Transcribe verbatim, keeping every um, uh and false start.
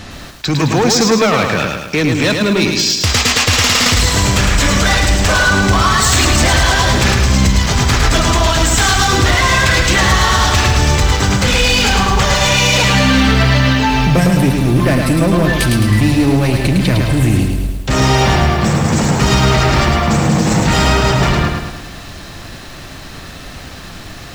To the Voice of America in Vietnamese. Direct from Washington, the Voice of America, vê o a. Ban Việt ngữ Đài Tiếng nói Hoa Kỳ vê o a kính chào quý vị.